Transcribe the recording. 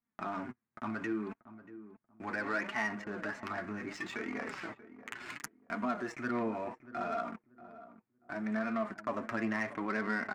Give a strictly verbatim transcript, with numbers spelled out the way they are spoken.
Um, I'm gonna do, I'm gonna do whatever I can to the best of my abilities to show you guys. So I bought this little, uh, I mean, I don't know if it's called a putty knife or whatever.